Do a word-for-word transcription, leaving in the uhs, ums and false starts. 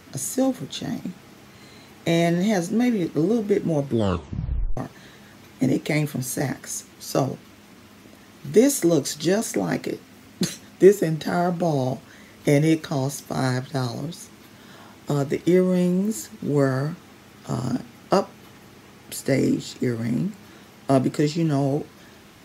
a silver chain, and it has maybe a little bit more black, and it came from Saks. So this looks just like it, this entire ball, and it cost five dollars. Uh, the earrings were uh, upstage earring uh, because, you know,